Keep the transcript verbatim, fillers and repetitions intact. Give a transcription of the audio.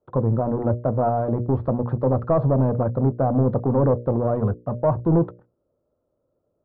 kovinkaan yllättävää, eli kustannukset ovat kasvaneet, vaikka mitään muuta kuin odottelua ei ole tapahtunut.